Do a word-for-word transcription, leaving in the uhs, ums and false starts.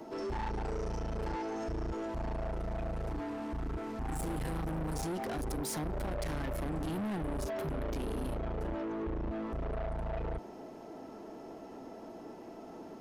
Sie hören Musik aus dem Songportal von gamerlos punkt de.